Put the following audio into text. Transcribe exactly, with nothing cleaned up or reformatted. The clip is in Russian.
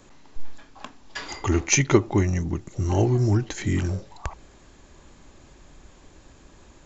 включи какой нибудь новый мультфильм